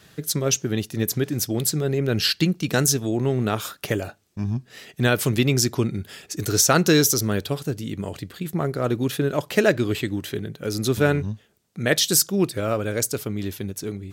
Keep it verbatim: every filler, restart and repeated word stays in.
zum Beispiel, wenn ich den jetzt mit ins Wohnzimmer nehme, dann stinkt die ganze Wohnung nach Keller. Mhm. Innerhalb von wenigen Sekunden. Das Interessante ist, dass meine Tochter, die eben auch die Briefmarken gerade gut findet, auch Kellergerüche gut findet. Also insofern mhm. matcht es gut, ja, aber der Rest der Familie findet es irgendwie